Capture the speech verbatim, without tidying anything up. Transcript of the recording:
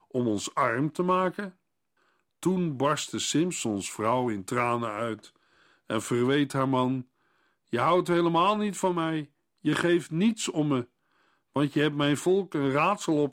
om ons arm te maken? Toen barstte Simsons vrouw in tranen uit en verweet haar man: je houdt helemaal niet van mij, je geeft niets om me, want je hebt mijn volk een raadsel